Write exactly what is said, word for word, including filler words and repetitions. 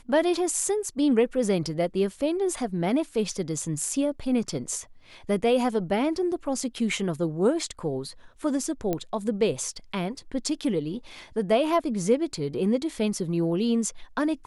But it has since been represented that the offenders have manifested a sincere penitence, that they have abandoned the prosecution of the worst cause for the support of the best, and, particularly, that they have exhibited in the defense of New Orleans unequivocal